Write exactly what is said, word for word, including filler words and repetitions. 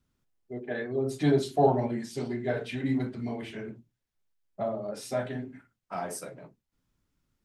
Okay, let's do this formally. So we got Judy with the motion. Uh, second. I second.